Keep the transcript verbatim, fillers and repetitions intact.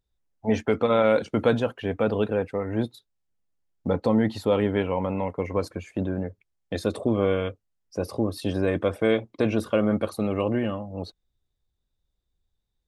Mais je peux pas, je peux pas dire que j'ai pas de regrets, tu vois. Juste, bah, tant mieux qu'ils soient arrivés, genre maintenant, quand je vois ce que je suis devenu. Et ça se trouve, euh, ça se trouve, si je les avais pas fait, peut-être je serais la même personne aujourd'hui, hein. On